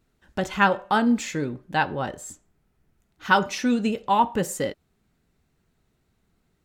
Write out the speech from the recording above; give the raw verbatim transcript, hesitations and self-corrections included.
But how untrue that was. How true the opposite.